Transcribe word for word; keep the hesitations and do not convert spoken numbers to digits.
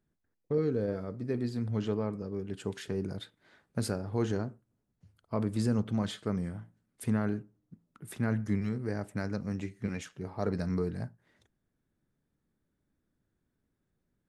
Öyle ya. Bir de bizim hocalar da böyle çok şeyler. Mesela hoca abi vize notumu açıklamıyor. Final final günü veya finalden önceki gün açıklıyor. Harbiden böyle.